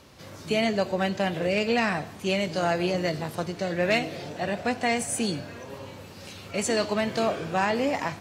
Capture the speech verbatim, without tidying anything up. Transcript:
¿Tiene el documento en regla? ¿Tiene todavía el de la fotito del bebé? La respuesta es sí. Ese documento vale hasta